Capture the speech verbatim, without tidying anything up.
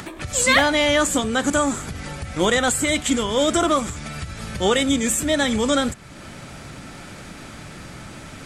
知らねえよそんなこと。俺は正規の大泥棒。俺に盗めないものなんて